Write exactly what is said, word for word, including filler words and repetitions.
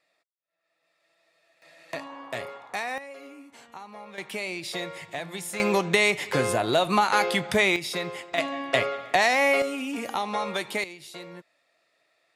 I'm on vacation every single day, cause I love my occupation. Ay, ay, ay, I'm on vacation.